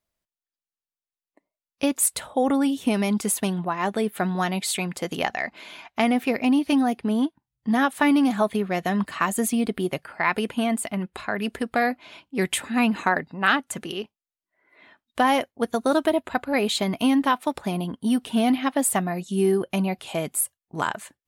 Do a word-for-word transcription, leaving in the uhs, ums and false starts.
It's totally human to swing wildly from one extreme to the other. And if you're anything like me, not finding a healthy rhythm causes you to be the crabby pants and party pooper you're trying hard not to be. But with a little bit of preparation and thoughtful planning, you can have a summer you and your kids love.